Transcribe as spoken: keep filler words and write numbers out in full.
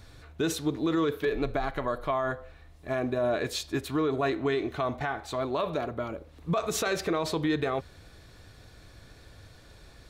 This would literally fit in the back of our car, and uh, it's, it's really lightweight and compact, so I love that about it. But the size can also be a down.